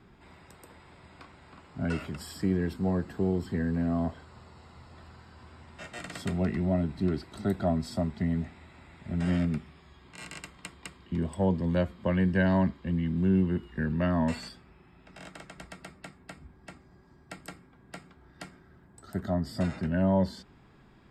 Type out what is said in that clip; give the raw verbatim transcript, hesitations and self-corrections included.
Now you can see there's more tools here now. So what you want to do is click on something and then you hold the left button down and you move your mouse. Click on something else.